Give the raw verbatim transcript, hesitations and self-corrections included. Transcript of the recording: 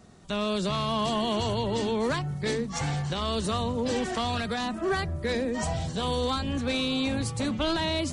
Those old records, those old phonograph records, the ones we used to play.